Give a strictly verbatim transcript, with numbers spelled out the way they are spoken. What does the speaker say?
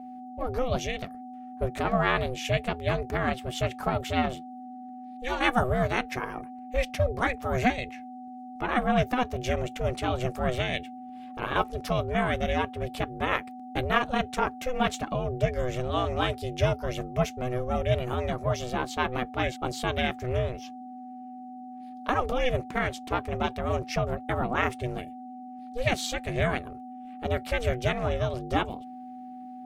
or ghoulish either, who'd come around and shake up young parents with such croaks as, "You'll never rear that child. He's too bright for his age." But I really thought that Jim was too intelligent for his age, and I often told Mary that he ought to be kept back, and not let talk too much to old diggers and long lanky jokers of bushmen who rode in and hung their horses outside my place on Sunday afternoons. I don't believe in parents talking about their own children everlastingly. You get sick of hearing them, and their kids are generally little devils.